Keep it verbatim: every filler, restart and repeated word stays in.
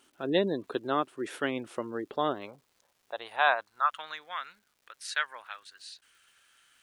Olenin could not refrain from replying that he had not only one, but several houses.